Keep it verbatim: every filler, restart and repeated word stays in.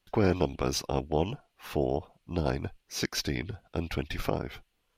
Square numbers are one, four, nine, sixteen, and twenty-five.